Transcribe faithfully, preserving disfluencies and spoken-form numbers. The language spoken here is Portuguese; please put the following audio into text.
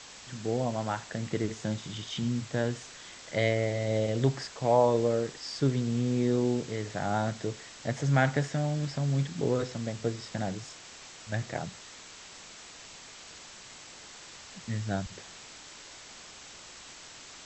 muito boa, uma marca interessante de tintas. É, Lux Color, Souvenir, exato. Essas marcas são, são muito boas, são bem posicionadas no mercado. Exato.